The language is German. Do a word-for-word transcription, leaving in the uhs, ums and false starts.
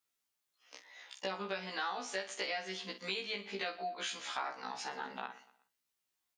Darüber hinaus setzte er sich mit medienpädagogischen Fragen auseinander.